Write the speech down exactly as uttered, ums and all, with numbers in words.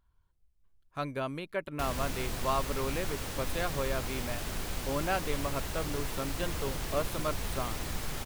ਹੰਗਾਮੀ ਘਟਨਾਵਾਂ ਦੇ ਵਾਵਰੋਲੇ ਵਿਚ ਫਸਿਆ ਹੋਇਆ ਵੀ ਮੈਂ ਉਹਨਾਂ ਦੇ ਮਹੱਤਵ ਨੂੰ ਸਮਝਣ ਤੋਂ ਅਸਮਰਥ ਸਾਂ.